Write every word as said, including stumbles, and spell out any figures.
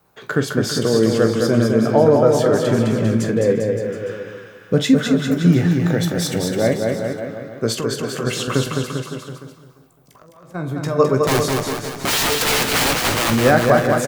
Christmas stories represented in all of us who are tuning in today. But you've heard the Christmas stories, right? The story of first Christmas. A lot of times we tell it with this. And we act like it's